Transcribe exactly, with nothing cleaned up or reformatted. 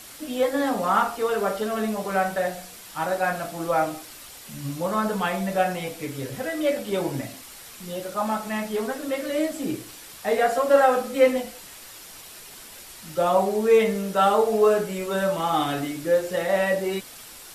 කියන වාක්‍යවල වචන වලින් ඔයගලන්ට අරගන්න පුළුවන් මොනවද මයින්ඩ් ගන්න එක කියලා. හැබැයි මේක කියවුන්නේ නැහැ. මේක කමක් නැහැ කියවුනත් මේක ලේසි. ඇයි යසෝදරාවට කියන්නේ? ගව්වෙන් ගව්ව දිව මාලිග සෑදේ